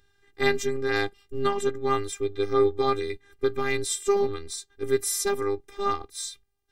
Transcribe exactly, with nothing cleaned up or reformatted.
entering there not at once with the whole body, but by instalments of its several parts.